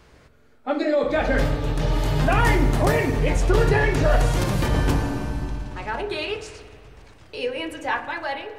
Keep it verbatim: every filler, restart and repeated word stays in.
I'm gonna go get her. Nine, Quinn, it's too dangerous. I got engaged. Aliens attacked my wedding.